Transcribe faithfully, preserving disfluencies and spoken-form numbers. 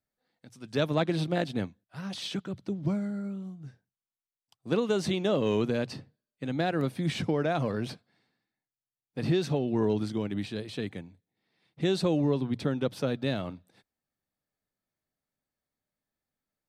And so the devil, I can just imagine him. I shook up the world. Little does he know that in a matter of a few short hours, that his whole world is going to be sh- shaken. His whole world will be turned upside down.